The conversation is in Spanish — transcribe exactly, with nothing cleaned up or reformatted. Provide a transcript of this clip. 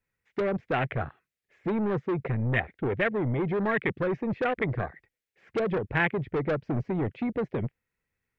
Stamps dot com. Seamlessly connect with every major marketplace and shopping cart. Schedule package pickups and see your cheapest and